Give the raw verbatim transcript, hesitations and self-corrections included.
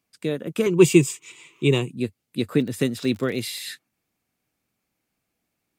It's good. Again, which is, you know, your, your quintessentially British